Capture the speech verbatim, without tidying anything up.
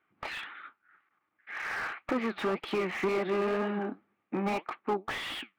Pois eu estou aqui a ver uh, MacBooks